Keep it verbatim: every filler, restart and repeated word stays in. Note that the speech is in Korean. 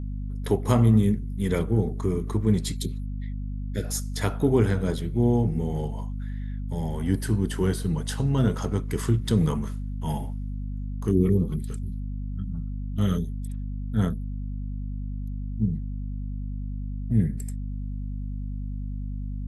도파민이라고 그 그분이 직접 작- 작곡을 해가지고 뭐 어, 유튜브 조회수 뭐 천만을 가볍게 훌쩍 넘은 어 그런 분들. 응, 응, 응, 응.